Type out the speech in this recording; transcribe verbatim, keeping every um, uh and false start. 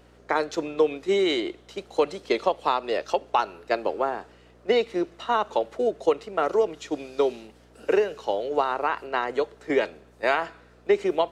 การชุมนุมที่ที่คนที่เขียนข้อความเนี่ยเขาปั่นกันบอกว่านี่คือภาพของผู้คนที่มาร่วมชุมนุมเรื่องของวาระนายกเถื่อนนะนี่คือม็อบ